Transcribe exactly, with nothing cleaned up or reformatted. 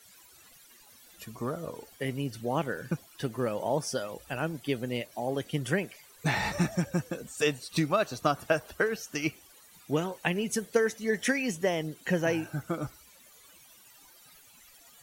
to grow. It needs water to grow also, and I'm giving it all it can drink. it's, it's too much. It's not that thirsty. Well, I need some thirstier trees then, because I...